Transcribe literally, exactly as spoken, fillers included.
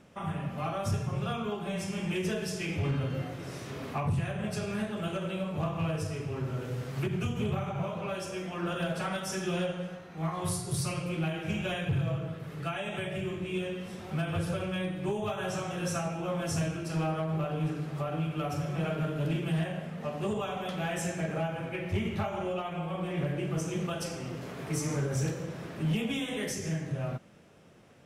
बारह से पंद्रह लोग हैं इसमें मेजर स्टेक होल्डर। आप शहर में चल रहे हैं तो नगर निगम बहुत बड़ा स्टेक होल्डर है, विद्युत विभाग बहुत बड़ा स्टेक होल्डर है। अचानक से जो है वहाँ उस उस सड़क की लाइट ही गायब है और गाय बैठी होती है। मैं बचपन में दो बार ऐसा मेरे साथ हुआ, मैं साइकिल चला रहा हूँ बारहवीं बारहवीं क्लास में, मेरा घर गली में है और दो बार मैं गाय से टकरा करके ठीक ठाक रोलान हुआ, मेरी हड्डी पसली बच गई किसी वजह से। ये भी एक एक्सीडेंट है।